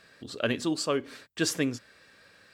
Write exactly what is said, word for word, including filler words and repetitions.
And it's also just things